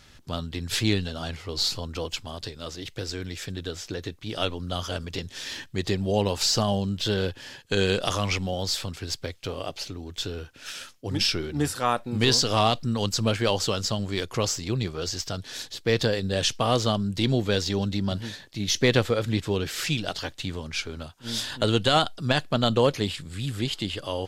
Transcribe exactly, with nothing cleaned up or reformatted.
man den fehlenden Einfluss von George Martin. Also ich persönlich finde das Let It Be Album nachher mit den mit den Wall of Sound äh, äh, Arrangements von Phil Spector absolut äh, unschön. Missraten. Missraten so. Und zum Beispiel auch so ein Song wie Across the Universe ist dann später in der sparsamen Demo-Version, die man, mhm. die später veröffentlicht wurde, viel attraktiver und schöner. Mhm. Also da merkt man dann deutlich, wie wichtig auch